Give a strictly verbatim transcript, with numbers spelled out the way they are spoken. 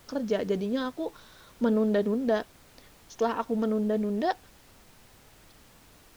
kerja, jadinya aku menunda-nunda. Setelah aku menunda-nunda,